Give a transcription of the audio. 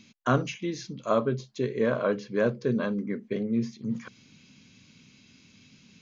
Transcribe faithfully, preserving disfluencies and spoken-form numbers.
Anschließend arbeitete er als Wärter in einem Gefängnis in Kassel.